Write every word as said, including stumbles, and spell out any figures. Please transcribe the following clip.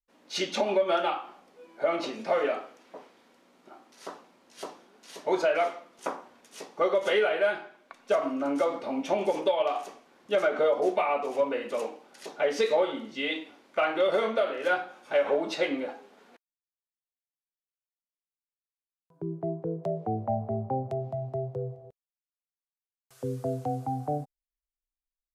切葱咁樣啦，向前推啦，好細粒。佢個比例咧就唔能夠同葱咁多啦，因為佢好霸道個味道，係適可而止，但佢香得嚟咧係好清嘅。